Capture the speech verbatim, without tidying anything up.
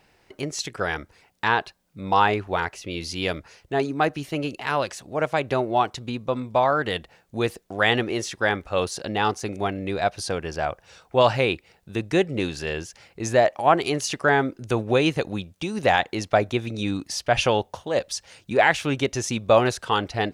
Instagram at My Wax Museum. Now, you might be thinking, Alex, what if I don't want to be bombarded with random Instagram posts announcing when a new episode is out? Well, hey, the good news is, is that on Instagram, the way that we do that is by giving you special clips. You actually get to see bonus content